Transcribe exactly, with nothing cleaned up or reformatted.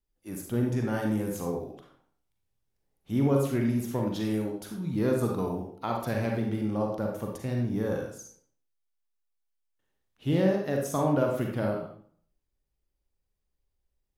is twenty-nine years old. He was released from jail two years ago after having been locked up for ten years. Here at Sound Africa,